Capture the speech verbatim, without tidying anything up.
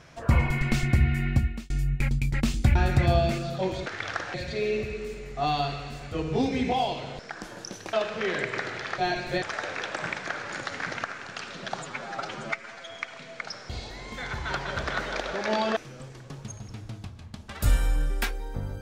I'm uh, host team, uh, the Movie Ballers. Up here, that's Ben. Come on.